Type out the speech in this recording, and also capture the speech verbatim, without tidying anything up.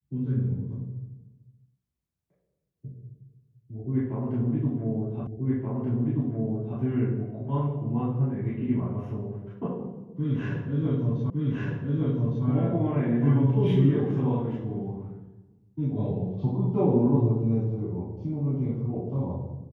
혼자 있는 것보다. 모르겠다. 근데 우리도 뭐 다, 모르겠다. 근데 우리도 뭐 다들 뭐 고만고만한 애들끼리 만났어. 그니까 애들 다 잘, 그니까 애들 다 잘 고만고만한 벌써 애들밖에 주위에 풀어주고, 없어가지고. 그니까 막 어, 적극적으로 놀러 다니는 애들 막 친구들 중에 별로 없잖아.